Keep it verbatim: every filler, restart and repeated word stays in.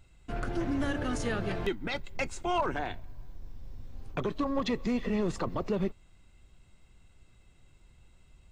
कुतुब मीनार कहां से आ गया? ये मैक एक्स फोर है। अगर तुम मुझे देख रहे हो उसका मतलब है